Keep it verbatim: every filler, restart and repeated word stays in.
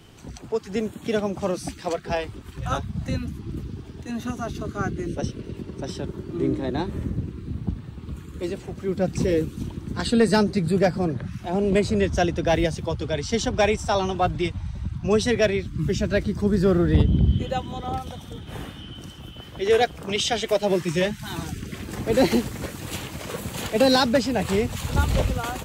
প্রতিদিন কি রকম খরচ খাবার খায়? তিন তিনশো চারশো খাওয়ার দিন, চারশো দিন খায় না? এই যে ফুকরি উঠাচ্ছে, আসলে যান্ত্রিক যুগ, এখন এখন মেশিনের চালিত গাড়ি আছে কত গাড়ি, সেই সব গাড়ি চালানো বাদ দিয়ে মহিষের গাড়ির পেশাটা কি খুবই জরুরি? এই যে ওরা নিঃশ্বাসে কথা বলতেছে, এটা এটা লাভ বেশি নাকি?